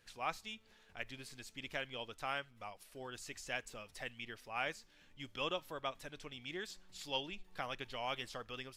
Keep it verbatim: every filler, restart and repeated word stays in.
velocity. I do this in the Speed Academy all the time, about four to six sets of ten meter flies. You build up for about ten to twenty meters slowly, kind of like a jog, and start building up